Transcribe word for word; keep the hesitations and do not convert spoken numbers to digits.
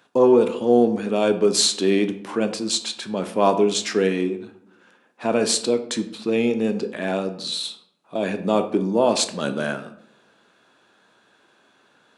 Oh, at home had I but stayed, prenticed to my father's trade, had I stuck to plain and adze, I had not been lost, my lad.